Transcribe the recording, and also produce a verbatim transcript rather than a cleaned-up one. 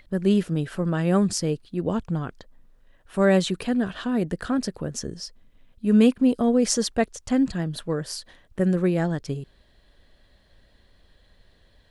Believe me, for my own sake, you ought not. For as you cannot hide the consequences, you make me always suspect ten times worse than the reality.